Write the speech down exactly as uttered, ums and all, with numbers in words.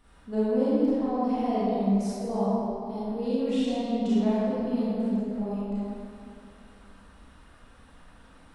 The wind hauled head during the squall, and we were standing directly in from the point.